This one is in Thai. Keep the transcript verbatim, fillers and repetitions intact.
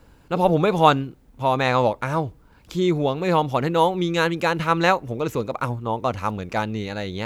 แล้วพอผมไม่ผ่อนพ่อแม่เขาบอกอ้าวขี้หวงไม่ยอมผ่อนให้น้องมีงานมีการทำแล้วผมก็เลยสวนกับเอ้าน้องก็ทำเหมือนกันนี่อะไรอย่างเงี้ย